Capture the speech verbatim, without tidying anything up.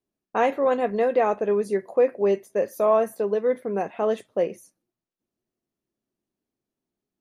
I for one have no doubt that it was your quick wits that saw us delivered from that hellish place.